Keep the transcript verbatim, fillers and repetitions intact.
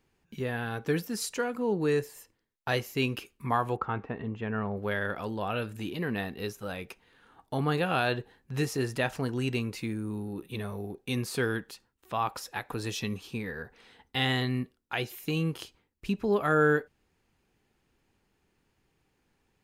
Yeah, there's this struggle with, I think, Marvel content in general, where a lot of the internet is like, oh my God, this is definitely leading to, you know, insert Fox acquisition here. And I think people are